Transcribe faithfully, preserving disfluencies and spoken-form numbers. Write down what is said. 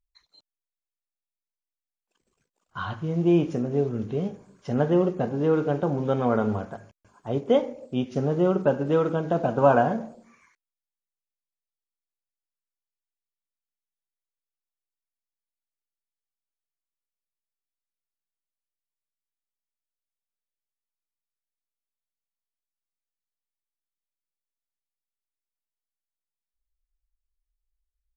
ఆది అంది ఈ చిన్న దేవుడు ఉంటే చిన్న దేవుడు పెద్ద దేవుడి కంటే ముందున్నవాడు అనమాట. అయితే ఈ చిన్న దేవుడు పెద్ద దేవుడి కంటే పెద్దవాడా?